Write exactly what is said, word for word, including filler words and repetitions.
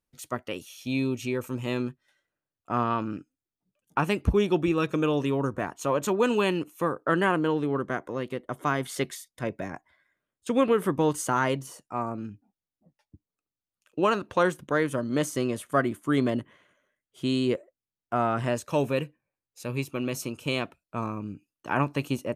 expect a huge year from him. Um, I think Puig will be like a middle-of-the-order bat. So it's a win-win for, or not a middle-of-the-order bat, but like a, a five six type bat. It's a win-win for both sides. Um, one of the players the Braves are missing is Freddie Freeman. He uh, has COVID, so he's been missing camp. Um, I don't think he's,